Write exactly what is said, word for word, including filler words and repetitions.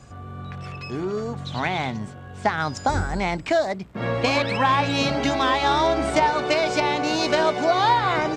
Ooh, friends. Sounds fun and could fit right into my own selfish and evil plans.